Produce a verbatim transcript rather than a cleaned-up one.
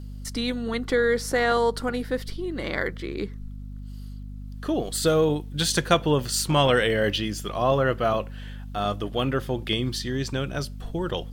Steam Winter Sale twenty fifteen A R G. Cool. So just a couple of smaller A R Gs that all are about uh, the wonderful game series known as Portal.